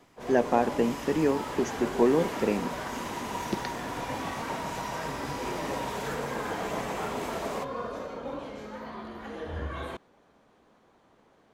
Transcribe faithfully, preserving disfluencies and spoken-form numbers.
La parte inferior es de color crema.